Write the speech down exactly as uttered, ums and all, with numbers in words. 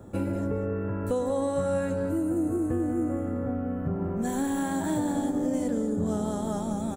For you, my little one.